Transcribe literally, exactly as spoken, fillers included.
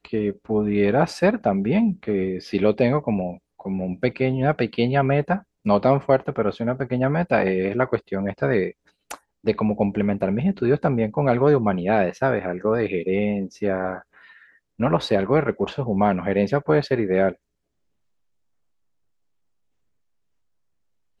que pudiera ser también, que sí lo tengo como, como un pequeño, una pequeña meta, no tan fuerte, pero sí una pequeña meta, es la cuestión esta de, de cómo complementar mis estudios también con algo de humanidades, ¿sabes? Algo de gerencia, no lo sé, algo de recursos humanos. Gerencia puede ser ideal.